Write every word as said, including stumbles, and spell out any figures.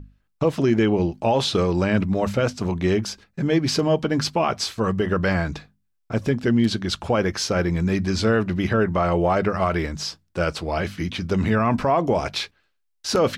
Hopefully they will also land more festival gigs and maybe some opening spots for a bigger band. I think their music is quite exciting and they deserve to be heard by a wider audience. That's why I featured them here on Prog Watch. So if